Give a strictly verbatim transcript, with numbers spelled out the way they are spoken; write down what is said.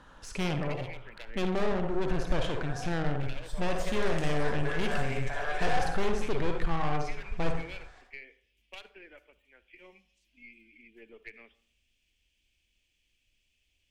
scandal, and moaned with especial concern that here and there in Italy had disgraced the good cause by